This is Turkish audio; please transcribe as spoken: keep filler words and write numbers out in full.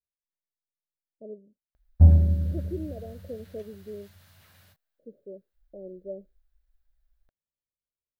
Hani çekinmeden konuşabildiğim kişi bence.